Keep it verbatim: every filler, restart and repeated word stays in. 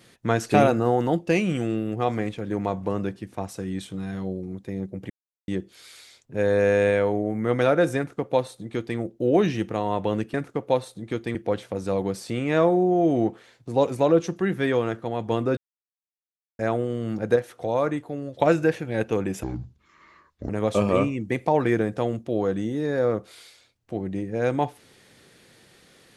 Mas, cara, Sim. não, não tem um, realmente ali uma banda que faça isso, né? Ou tenha com primazia. É, o meu melhor exemplo que eu posso, que eu tenho hoje para uma banda que entra que eu posso, que eu tenho que pode fazer algo assim é o Sla- Slaughter to Prevail, né? Que é uma banda é um é deathcore e com quase death metal ali, sabe? Um negócio Aham. bem bem pauleira. Então, pô, ali é, pô, ali é uma